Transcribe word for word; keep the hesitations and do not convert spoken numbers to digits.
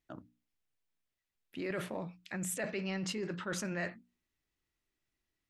So. Beautiful. And stepping into the person that